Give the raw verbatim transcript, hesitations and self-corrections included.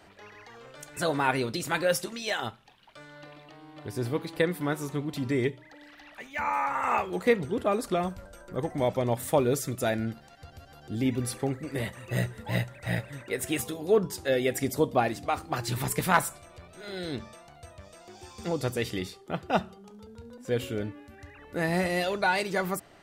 So, Mario, diesmal gehörst du mir. Willst du jetzt wirklich kämpfen? Meinst du, das ist eine gute Idee? Ja, okay, gut, alles klar. Mal gucken, ob er noch voll ist mit seinen Lebenspunkten. Jetzt gehst du rund. Äh, jetzt geht's rund, weil ich mach, mach dich auf was gefasst. Hm. Oh, tatsächlich. Sehr schön. Äh, oh nein, ich habe was...